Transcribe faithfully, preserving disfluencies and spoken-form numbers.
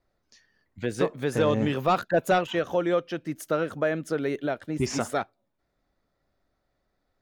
וזה, וזה עוד מרווח קצר שיכול להיות שתצטרך באמצע להכניס טיסה.